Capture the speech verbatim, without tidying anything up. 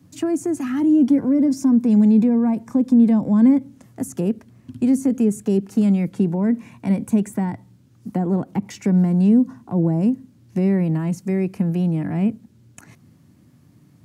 Choices, how do you get rid of something when you do a right click and you don't want it? Escape. You just hit the escape key on your keyboard and it takes that, that little extra menu away. Very nice, very convenient, right?